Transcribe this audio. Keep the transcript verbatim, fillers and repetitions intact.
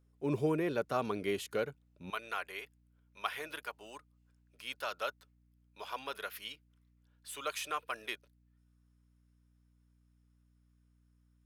انہوں نے لتا منگیشکر، منا ڈے، مہندر کپور، گیتا دت، محمد رفیع، سلکھشنا پنڈت